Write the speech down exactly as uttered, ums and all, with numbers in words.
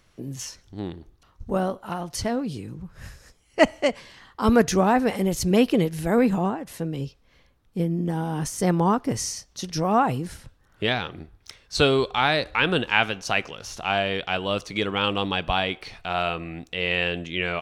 Hmm. Well, I'll tell you, I'm a driver, and it's making it very hard for me in uh, San Marcos to drive. Yeah. So I, I'm an avid cyclist. I, I love to get around on my bike. Um, and, you know,